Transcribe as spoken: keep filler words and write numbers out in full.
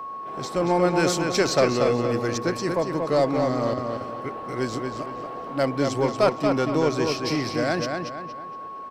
Este un moment de succes al universității, faptul că am, ne-am dezvoltat timp de douăzeci și cinci de ani.